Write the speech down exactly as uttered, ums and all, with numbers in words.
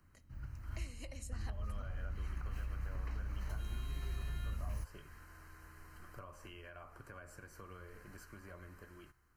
Esatto. No, no, era l'unico che poteva dormire, sì. Però sì, era, poteva essere solo ed esclusivamente lui.